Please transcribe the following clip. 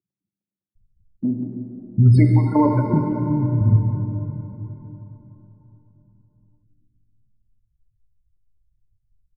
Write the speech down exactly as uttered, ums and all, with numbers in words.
Você encontra uma pergunta.